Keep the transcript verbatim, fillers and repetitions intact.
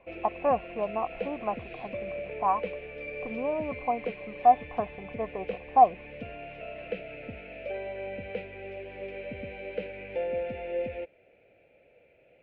At first he had not paid much attention to the fact, but merely appointed some fresh person to the vacant place.